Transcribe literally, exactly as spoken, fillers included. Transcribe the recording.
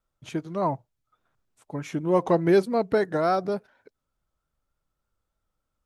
Sentido não. Continua com a mesma pegada.